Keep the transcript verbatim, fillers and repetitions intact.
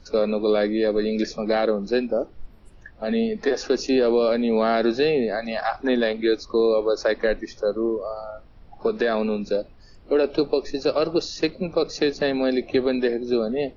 गर्नको लागि अब इङ्ग्लिसमा गाह्रो हुन्छ नि त। अनि त्यसपछि अब अनि उहाँहरू चाहिँ अनि आफ्नै ल्याङ्ग्वेजको अब साइकियाट्रिस्टहरू खोज्दै आउनुहुन्छ एउटा त्यो पक्ष चाहिँ। अर्को सेकेन्ड पक्ष चाहिँ मैले के पनि देखेको छु भने